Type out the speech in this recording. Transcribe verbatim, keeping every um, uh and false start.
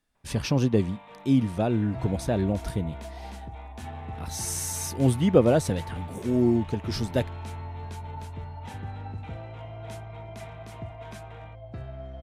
faire changer d'avis et il va l- commencer à l'entraîner. Alors, on se dit, bah voilà, ça va être un gros quelque chose d'actif.